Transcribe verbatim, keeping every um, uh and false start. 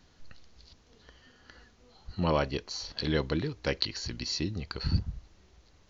молодец, люблю таких собеседников.